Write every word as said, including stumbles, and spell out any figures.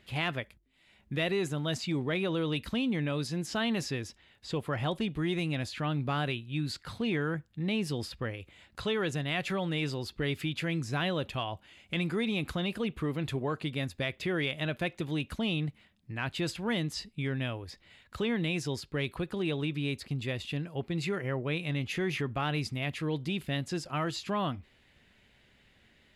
havoc. That is, unless you regularly clean your nose and sinuses. So for healthy breathing and a strong body, use Xlear nasal spray. Xlear is a natural nasal spray featuring xylitol, an ingredient clinically proven to work against bacteria and effectively clean, not just rinse, your nose. Xlear nasal spray quickly alleviates congestion, opens your airway, and ensures your body's natural defenses are strong.